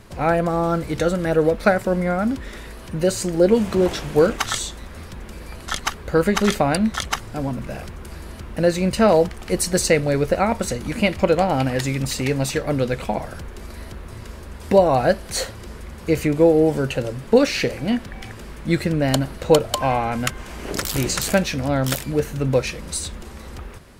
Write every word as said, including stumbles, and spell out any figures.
I'm on, it doesn't matter what platform you're on, this little glitch works perfectly fine. I wanted that. And as you can tell, it's the same way with the opposite. You can't put it on, as you can see, unless you're under the car. But if you go over to the bushing, you can then put on the suspension arm with the bushings.